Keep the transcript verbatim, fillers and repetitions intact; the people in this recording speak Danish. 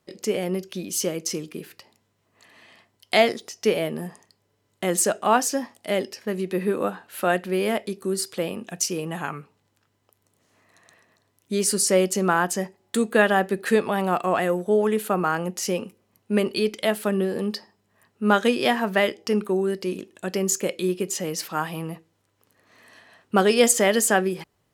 det andet gives jer i tilgift. Alt det andet, altså også alt, hvad vi behøver for at være i Guds plan og tjene ham. Jesus sagde til Martha, du gør dig bekymringer og er urolig for mange ting, men et er fornødent. Maria har valgt den gode del, og den skal ikke tages fra hende. Maria satte sig ved